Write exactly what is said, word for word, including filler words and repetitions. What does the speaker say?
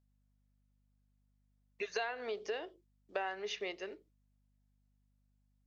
Güzel miydi? Beğenmiş miydin?